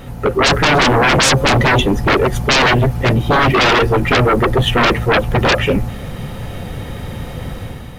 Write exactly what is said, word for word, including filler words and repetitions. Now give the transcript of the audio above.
But workers on rival plantations get exploited and huge areas of jungle get destroyed for its production.